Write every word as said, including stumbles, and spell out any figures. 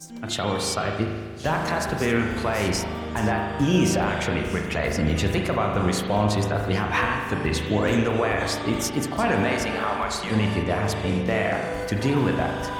shall we say, that has to be replaced, and that is actually replacing. If you think about the responses that we have had to this war in the West, it's it's quite amazing how much unity there has been there to deal with that.